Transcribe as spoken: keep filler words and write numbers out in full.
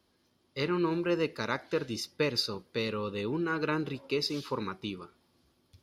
Era un hombre de carácter disperso pero de una gran riqueza informativa.